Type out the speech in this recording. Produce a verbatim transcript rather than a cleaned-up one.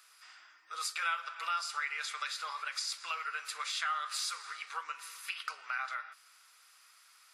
Let us get out of the blast radius where they still haven't exploded into a shower of cerebrum and fecal matter.